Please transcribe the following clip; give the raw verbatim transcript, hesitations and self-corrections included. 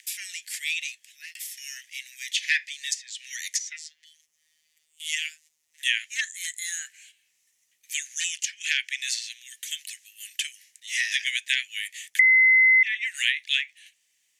finally create a platform in which happiness is more accessible? Yeah, yeah. Or, or, or the road to happiness is a more comfortable one, too. Yeah. Think of it that way. Yeah, you're right. Like,